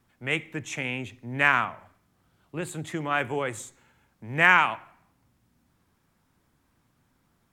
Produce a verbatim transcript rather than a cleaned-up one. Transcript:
Make the change now. Listen to my voice now.